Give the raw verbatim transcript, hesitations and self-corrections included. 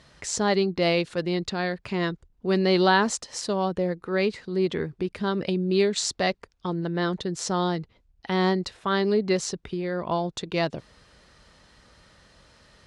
Exciting day for the entire camp when they last saw their great leader become a mere speck on the mountainside and finally disappear altogether.